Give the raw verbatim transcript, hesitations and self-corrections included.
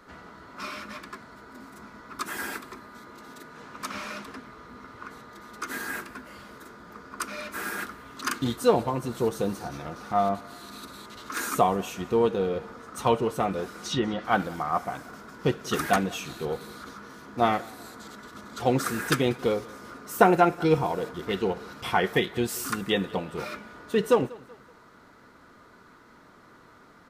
以这种方式做生产呢，它少了许多的操作上的界面按的麻烦，会简单了许多。那同时这边割，上一张割好了，也可以做排废，就是撕边的动作。所以这种